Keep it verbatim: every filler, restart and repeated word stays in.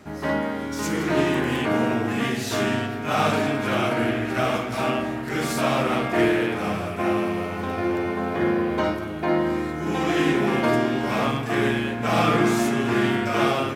주님이 보이신 낮은 자를 향한 그 사랑 깨달아 우리 모두 함께 나를 수